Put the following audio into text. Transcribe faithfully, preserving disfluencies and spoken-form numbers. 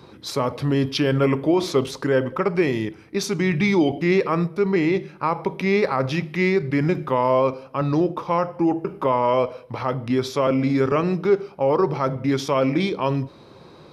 साथ में चैनल को सब्सक्राइब कर दें। इस वीडियो के अंत में आपके आज के दिन का अनोखा टोटका, भाग्यशाली रंग और भाग्यशाली अंक